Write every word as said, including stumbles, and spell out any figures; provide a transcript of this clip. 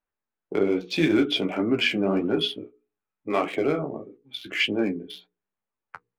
Uh, d tidet nḥemmel ccna-ines neɣ kra seg ccna-ines.